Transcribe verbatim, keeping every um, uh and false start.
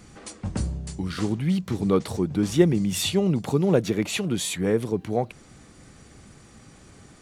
Aujourd'hui, pour notre deuxième émission, nous prenons la direction de Suèvre pour en...